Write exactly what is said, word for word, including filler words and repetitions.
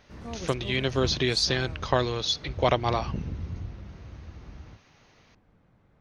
from the University of San Carlos in Guatemala.